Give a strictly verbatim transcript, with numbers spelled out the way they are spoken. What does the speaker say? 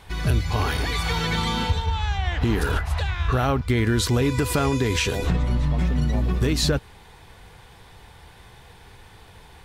and Pine. Here, Proud Gators laid the foundation. They set